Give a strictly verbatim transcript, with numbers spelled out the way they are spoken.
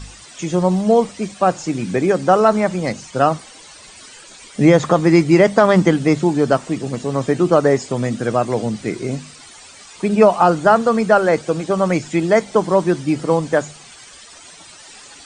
ci sono molti spazi liberi. Io dalla mia finestra riesco a vedere direttamente il Vesuvio da qui, come sono seduto adesso mentre parlo con te. Quindi io, alzandomi dal letto, mi sono messo il letto proprio di fronte a